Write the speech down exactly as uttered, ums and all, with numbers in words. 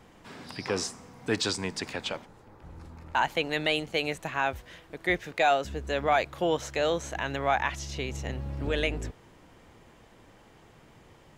because they just need to catch up. I think the main thing is to have a group of girls with the right core skills and the right attitude and willing to